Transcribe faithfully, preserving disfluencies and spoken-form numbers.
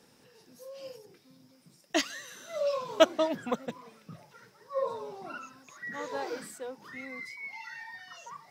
Oh my. Oh, that is so cute.